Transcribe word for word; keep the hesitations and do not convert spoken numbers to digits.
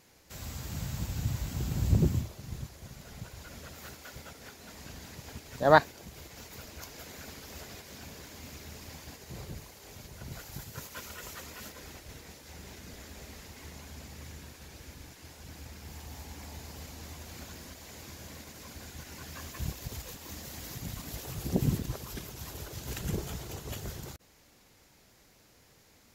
Dạ ba.